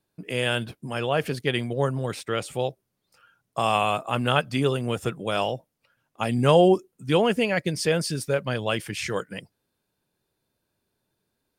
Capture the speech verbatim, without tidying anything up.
and my life is getting more and more stressful. Uh, I'm not dealing with it well. I know the only thing I can sense is that my life is shortening.